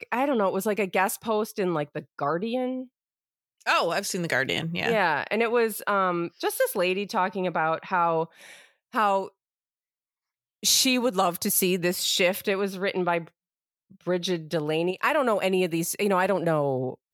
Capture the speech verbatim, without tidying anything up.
I don't know, it was like a guest post in like The Guardian. Oh, I've seen The Guardian. Yeah. Yeah. And it was um, just this lady talking about how how she would love to see this shift. It was written by Bridget Delaney. I don't know any of these, you know, I don't know